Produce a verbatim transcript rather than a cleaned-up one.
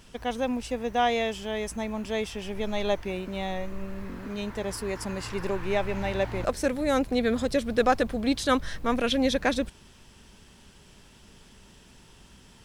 Każdemu się wydaje, że jest najmądrzejszy, że wie najlepiej, nie, nie interesuje, co myśli drugi, ja wiem najlepiej. Obserwując, nie wiem, chociażby debatę publiczną, mam wrażenie, że każdy